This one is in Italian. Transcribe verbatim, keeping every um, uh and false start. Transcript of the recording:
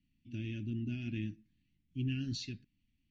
e ad andare in ansia